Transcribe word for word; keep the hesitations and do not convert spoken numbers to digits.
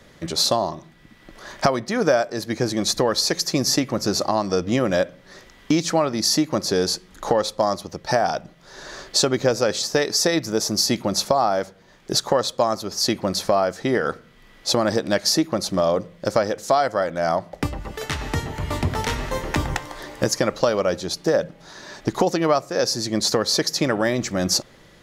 a song. How we do that is because you can store sixteen sequences on the unit. Each one of these sequences corresponds with a pad. So because I sa saved this in sequence five, this corresponds with sequence five here. So when I hit next sequence mode, if I hit five right now, it's going to play what I just did. The cool thing about this is you can store sixteen arrangements